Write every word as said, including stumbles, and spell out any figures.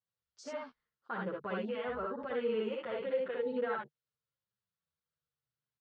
ச்சே, அந்த பையன் வகுப்பறையிலேயே கைகளை கழுவுகிறான்.